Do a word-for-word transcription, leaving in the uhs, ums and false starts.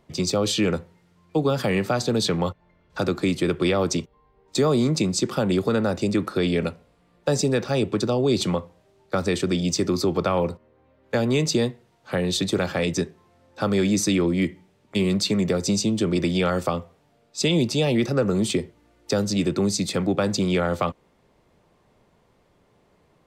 已经消逝了。不管海人发生了什么，他都可以觉得不要紧，只要尹景期判离婚的那天就可以了。但现在他也不知道为什么，刚才说的一切都做不到了。两年前，海人失去了孩子，他没有一丝犹豫，命人清理掉精心准备的婴儿房。贤宇惊讶于他的冷血，将自己的东西全部搬进婴儿房。